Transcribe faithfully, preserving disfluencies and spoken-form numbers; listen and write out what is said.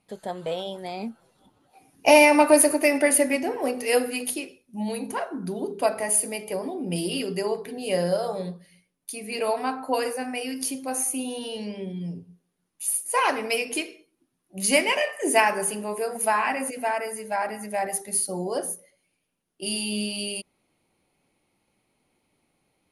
também, né? É uma coisa que eu tenho percebido muito. Eu vi que muito adulto até se meteu no meio, deu opinião, que virou uma coisa meio tipo assim, sabe, meio que generalizada, assim, envolveu várias e várias e várias e várias pessoas. E